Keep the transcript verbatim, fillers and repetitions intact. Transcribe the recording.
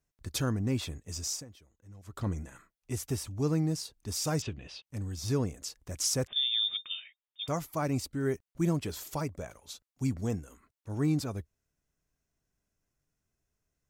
Determination is essential in overcoming them. It's this willingness, decisiveness, and resilience that sets... With our fighting spirit, we don't just fight battles, we win them. Marines are the...